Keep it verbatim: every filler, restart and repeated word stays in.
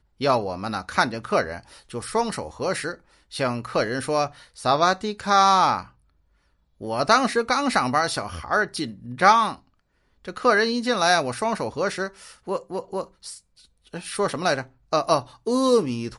要我们呢看见客人就双手合十，向客人说萨瓦迪卡。我当时刚上班，小孩紧张，这客人一进来，我双手合十，我我我说什么来着？哦哦，阿弥陀